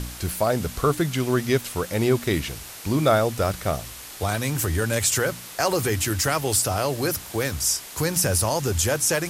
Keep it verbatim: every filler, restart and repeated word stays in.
To find the perfect jewelry gift for any occasion, Blue Nile dot com. Planning for your next trip? Elevate your travel style with Quince. Quince has all the jet-setting